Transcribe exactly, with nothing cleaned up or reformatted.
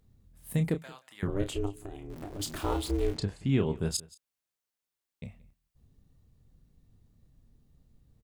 Think about the original thing that was causing you to feel this